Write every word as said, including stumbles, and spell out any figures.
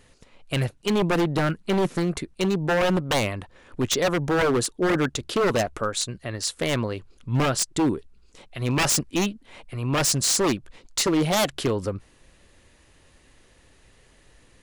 And if anybody done anything to any boy in the band, whichever boy was ordered to kill that person and his family must do it. And he mustn't eat and he mustn't sleep till he had killed them.